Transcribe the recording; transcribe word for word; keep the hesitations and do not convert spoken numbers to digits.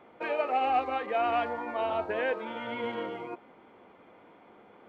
Ravayanu Madeni